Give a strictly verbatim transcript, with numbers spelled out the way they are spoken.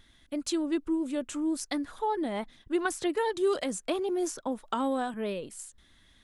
Until we prove your truth and honor, we must regard you as enemies of our race.